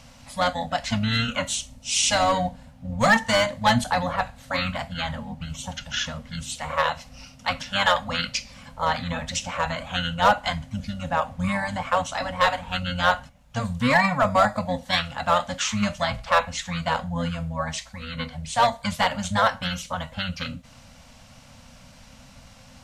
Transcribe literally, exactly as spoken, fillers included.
level, but to me, it's so worth it. Once I will have it framed at the end, it will be such a showpiece to have. I cannot wait, uh, you know, just to have it hanging up and thinking about where in the house I would have it hanging up. The very remarkable thing about the Tree of Life tapestry that William Morris created himself is that it was not based on a painting.